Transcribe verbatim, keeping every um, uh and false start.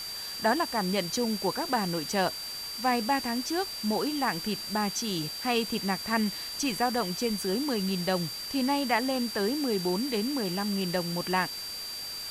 Đó là cảm nhận chung của các bà nội trợ. Vài ba tháng trước, mỗi lạng thịt ba chỉ hay thịt nạc thăn chỉ dao động trên dưới mười nghìn đồng, thì nay đã lên tới mười bốn đến mười lăm nghìn đồng một lạng.